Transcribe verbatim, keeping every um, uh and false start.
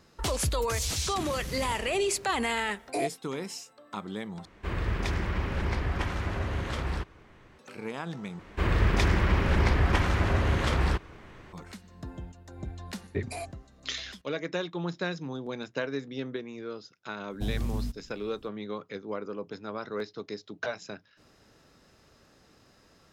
Apple Store como La Red Hispana. Esto es Hablemos. Realmente. Sí. Hola, ¿qué tal? ¿Cómo estás? Muy buenas tardes, bienvenidos a Hablemos. Te saluda tu amigo Eduardo López Navarro, esto que es tu casa.